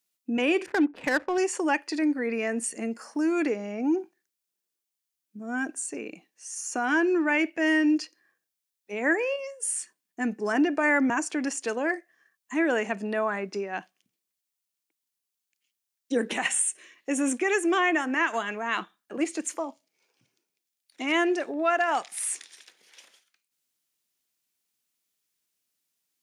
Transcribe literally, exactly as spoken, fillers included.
Made from carefully selected ingredients, including, let's see, sun-ripened berries and blended by our master distiller? I really have no idea. Your guess is as good as mine on that one. Wow, at least it's full. And what else?